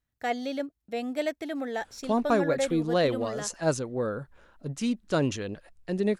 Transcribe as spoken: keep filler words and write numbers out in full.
കല്ലിലും വെങ്കലത്തിലുമുള്ള Pompeii, ശില്പങ്ങളുടെ which we lay, രൂപത്തിലുമുള്ള was, as it were, a deep dungeon and an